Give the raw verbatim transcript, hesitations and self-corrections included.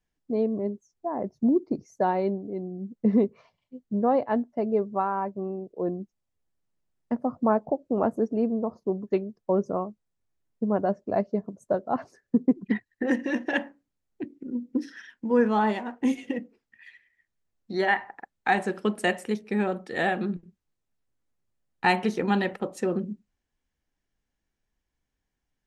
nehmen ins ja, ins Mutigsein, in Neuanfänge wagen und einfach mal gucken, was das Leben noch so bringt, außer immer das gleiche Hamsterrad. Wohl wahr, ja. Ja, also grundsätzlich gehört ähm, eigentlich immer eine Portion